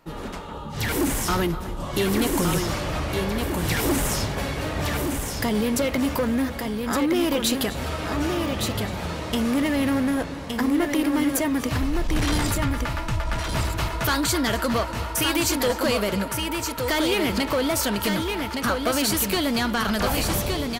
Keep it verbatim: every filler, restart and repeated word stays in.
അവൻ എന്നെ കൊന്നു എന്നെ കൊന്നു കല്യാൺ ചേട്ടനെ കൊന്ന് അമ്മയെ രക്ഷിക്കാം അമ്മയെ രക്ഷിക്കാം എങ്ങനെ വേണമെന്ന് അമ്മ തീരുമാനിച്ചാൽ മതി അമ്മ തീരുമാനിച്ചാൽ മതി ഫംഗ്ഷൻ നടക്കുമ്പോ സീതേച്ചി തോക്കുമായി വരുന്നു കല്യാൺ എന്നെ കൊല്ലാൻ ശ്രമിക്കുന്നു അപ്പൊ വിശ്വസിക്കുമല്ലോ ഞാൻ പറഞ്ഞത് വിശ്വസിക്കുമല്ലോ